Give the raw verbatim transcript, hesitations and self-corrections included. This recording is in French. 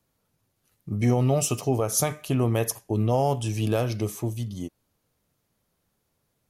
Burnon se trouve à cinq kilomètres au nord du village de Fauvillers.